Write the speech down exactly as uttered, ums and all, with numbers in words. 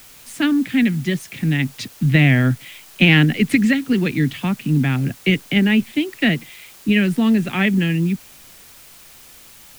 some kind of disconnect there. And it's exactly what you're talking about. It, and I think that, you know, as long as I've known, and you